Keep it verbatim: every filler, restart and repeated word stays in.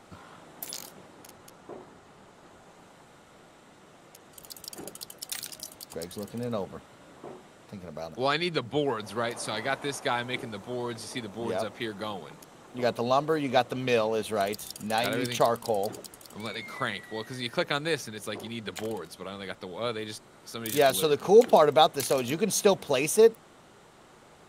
Greg's looking it over, thinking about it. Well, I need the boards, right? So I got this guy making the boards. You see the boards yep. up here going. You got the lumber. You got the mill is right. Now got you need charcoal. I'm letting it crank. Well, because you click on this and it's like you need the boards, but I only got the. Oh, they just somebody. Just yeah. Delivered. So the cool part about this though is you can still place it.